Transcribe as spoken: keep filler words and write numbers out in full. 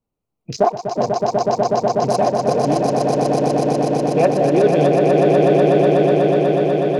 Exacto, exacto. Fíjate,